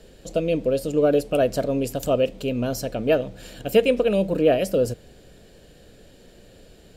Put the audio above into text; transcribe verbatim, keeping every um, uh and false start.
También por estos lugares para echarle un vistazo a ver qué más ha cambiado. Hacía tiempo que no ocurría esto desde